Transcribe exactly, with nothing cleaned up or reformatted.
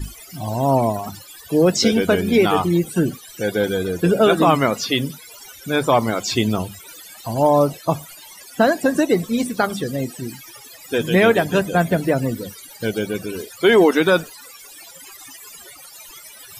哦，国青分裂的第一次。对对对 对, 对，就是那时候还没有亲，那时候还没有亲哦。哦哦，反正陈水扁第一次当选那一次，对 对, 对, 对, 对，没有两颗子弹掉掉那个。对对对对对，所以我觉得